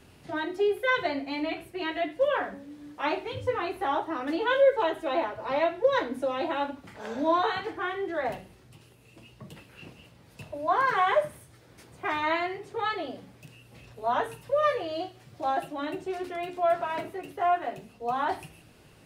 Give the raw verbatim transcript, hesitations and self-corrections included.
twenty-seven in expanded form. I think to myself, how many hundred plots do I have? I have one, so I have one hundred. Plus ten, twenty. Plus twenty, plus one, two, three, four, five, six, seven. Plus